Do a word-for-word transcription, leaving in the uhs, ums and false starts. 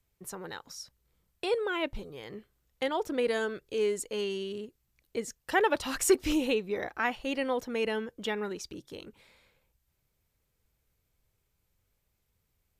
someone else. In my opinion, an ultimatum is a is kind of a toxic behavior. I hate an ultimatum, generally speaking.